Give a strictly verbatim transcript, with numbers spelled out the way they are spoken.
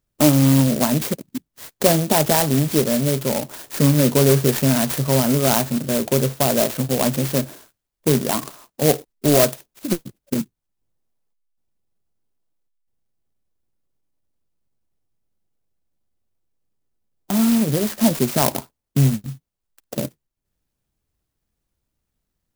嗯完全跟大家理解的那种什么美国留学生啊吃喝玩乐啊什么的过着富二代生活完全是不一样。我我啊我觉得是看学校吧。嗯对。